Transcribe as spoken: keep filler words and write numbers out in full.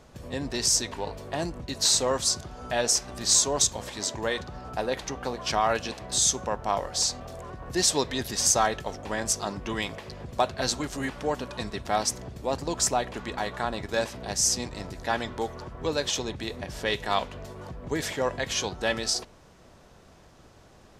in this sequel, and it serves as the source of his great electrically charged superpowers. This will be the site of Gwen's undoing, but as we've reported in the past, what looks like to be iconic death as seen in the comic book will actually be a fake out, with her actual demise